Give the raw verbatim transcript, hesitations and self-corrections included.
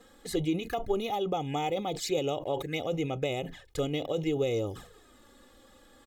nyiso ji ni kapo ni albam mare machielo ok ne odhi maber, to ne odhi weyo.